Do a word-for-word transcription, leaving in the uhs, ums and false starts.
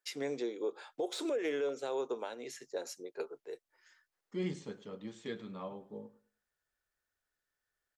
치명적이고 목숨을 잃는 사고도 많이 있었지 않습니까, 그때? 꽤 있었죠. 뉴스에도 나오고.